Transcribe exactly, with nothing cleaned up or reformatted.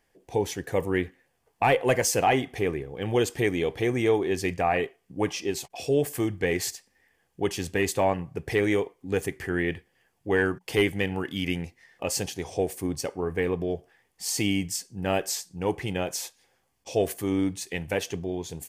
post-recovery. I like I said, I eat paleo. And what is paleo? Paleo is a diet which is whole food based, which is based on the Paleolithic period where cavemen were eating essentially whole foods that were available, seeds, nuts, no peanuts, whole foods and vegetables and